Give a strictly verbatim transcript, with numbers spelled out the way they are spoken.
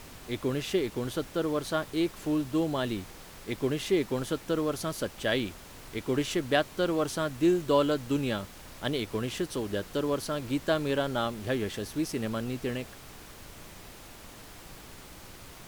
एकुणीसशें एकोणसत्तर वर्सा एक फूल दो माली, एकुणीसशें एकोणसत्तर वर्सा सच्चाई, एकुणीसशें ब्यात्तर वर्सा दिल दौलत दुनिया आनी एकुणीसशें चौद्यात्तर वर्सा गीता मेरा नाम ह्या यशस्वी सिनेमांनी तिणें